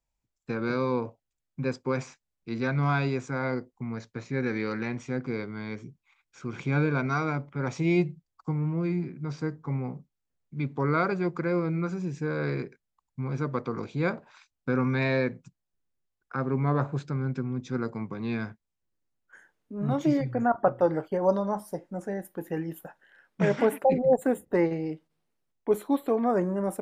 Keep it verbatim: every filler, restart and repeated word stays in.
te veo después. Y ya no hay esa como especie de violencia que me surgía de la nada, pero así como muy, no sé, como bipolar, yo creo, no sé si sea eh, como esa patología, pero me abrumaba justamente mucho la compañía, No diría que muchísimo. una patología, bueno, no sé, no soy especialista, pero pues tal vez este, pues justo uno de niño no se